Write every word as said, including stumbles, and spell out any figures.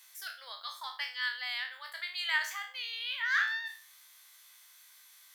สุดหลวงก็ขอแต่งงานแล้วนึกว่าจะไม่มีแล้วชาตินี้